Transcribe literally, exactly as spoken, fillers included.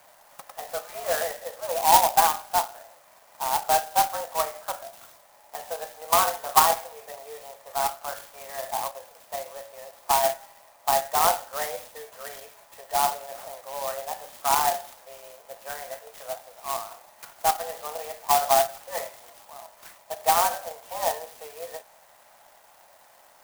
And so Peter is, is really all about suffering, uh, but suffering for a purpose. And so this mnemonic device that we've been using throughout First Peter, I hope this will stay with you, it's by, by God's grace through grief to godliness and glory, and that describes the, the journey that each of us is on. Suffering is going to be a part of our experience in this world. But God intends to use it